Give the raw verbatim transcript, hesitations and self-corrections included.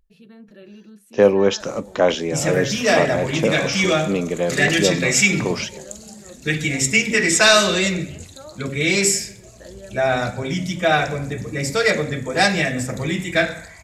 Del-Oest Abkhazia est Sarajevo Sudmingren region Rusia. Entonces, quien esté interesado en lo que es la política, la historia contemporánea de nuestra política,